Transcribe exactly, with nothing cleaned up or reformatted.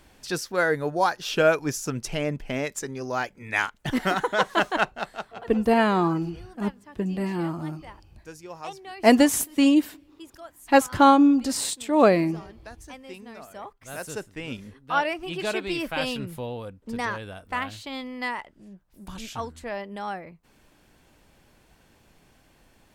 just wearing a white shirt with some tan pants and you're like, nah. Up and down, up and down. Does your husband... And this thief has come destroying. That's a thing, no though. That's, That's a, a thing. That, I don't think it should be, be a thing. You got to be fashion forward to nah, do that, though. Fashion, uh, fashion, ultra, no.